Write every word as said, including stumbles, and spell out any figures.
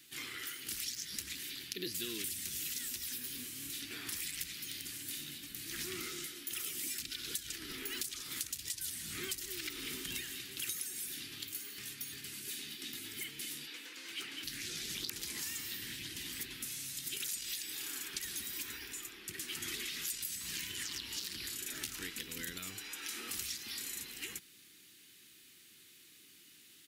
Look at this dude. Freaking weirdo.